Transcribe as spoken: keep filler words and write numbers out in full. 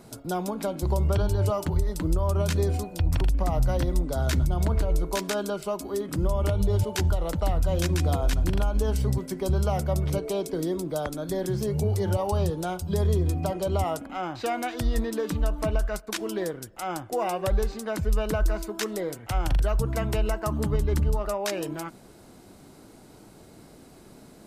namuntlha ndzi kombela leswaku i ignora leswi ku hluphaka hi munghana namuntlha ndzi kombela leswaku i ignora leswi ku karhataka hi munghana na leswi ku tshikelelaka mihleketo hi munghana leri siku i ra wena leri hi ri tlangelaka xana i yini lexi nga pfalaka siku leri ku hava lexi nga sivelaka siku leri ra ku tlangela ka ku velekiwa ka wena